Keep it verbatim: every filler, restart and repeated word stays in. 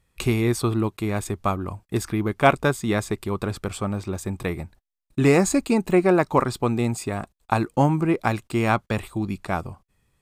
que eso es lo que hace Pablo. Escribe cartas y hace que otras personas las entreguen. Le hace que entregue la correspondencia al hombre al que ha perjudicado.